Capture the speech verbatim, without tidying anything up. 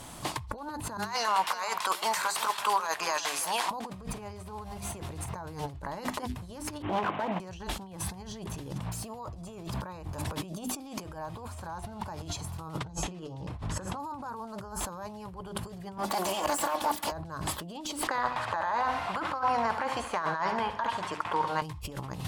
По национальному проекту «Инфраструктура для жизни» могут быть реализованы все представленные проекты, если их поддержат местные жители. Всего девять проектов-победителей для городов с разным количеством населения. С основом бару на голосование будут выдвинуты две разработки. Одна студенческая, вторая выполненная профессиональной архитектурной фирмой.